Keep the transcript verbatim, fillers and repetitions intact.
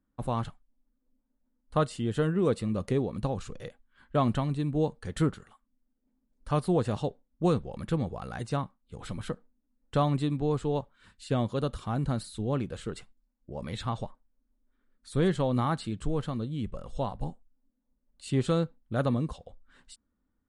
发上。他起身热情地给我们倒水，让张金波给制止了。他坐下后问我们这么晚来家有什么事。张金波说想和他谈谈所里的事情，我没插话，随手拿起桌上的一本画报，起身来到门口，